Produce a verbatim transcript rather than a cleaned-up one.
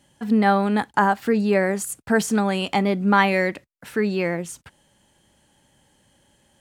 I've known uh, for years personally and admired for years.